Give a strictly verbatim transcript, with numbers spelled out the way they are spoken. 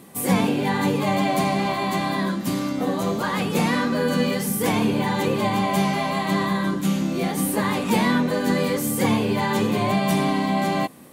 Say I am. Oh, I am who you say I am. Yes, I am who you say I am.